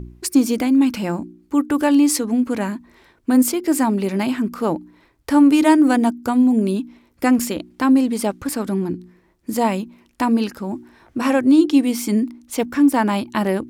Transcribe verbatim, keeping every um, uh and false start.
स्निजिदाइन मायथाइयाव पुर्तगालनि सुबुंफोरा मोनसे गोजाम लिरनाय हांखोआव थम्बिरान वनक्कम मुंनि गांसे तामिल बिजाब फोसावदोंमोन, जाय तामिलखौ भारतनि गिबिसिन सेबखांजानाय आरो